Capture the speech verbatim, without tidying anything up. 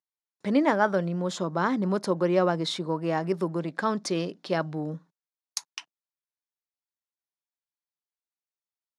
Penina Gathoni Muchomba nĩ mũtongoria wa gĩcigo gĩa Gĩthũngũri County, Kiambu.